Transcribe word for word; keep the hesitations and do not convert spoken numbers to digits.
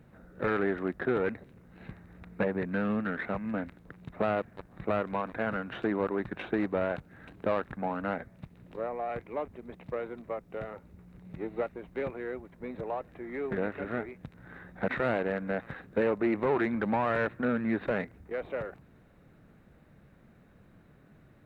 early as we could, maybe noon or something, and fly fly to Montana and see what we could see by dark tomorrow night. Well, I'd love to, Mister President, but uh, you've got this bill here, which means a lot to you. Yes, that's right. That's right, and uh, they'll be voting tomorrow afternoon, you think? Yes, sir.